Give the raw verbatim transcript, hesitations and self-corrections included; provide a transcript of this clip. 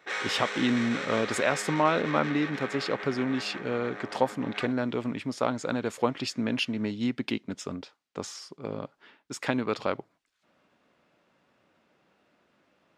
Ich habe ihn, äh, das erste Mal in meinem Leben tatsächlich auch persönlich, äh, getroffen und kennenlernen dürfen. Und ich muss sagen, er ist einer der freundlichsten Menschen, die mir je begegnet sind. Das, äh, ist keine Übertreibung.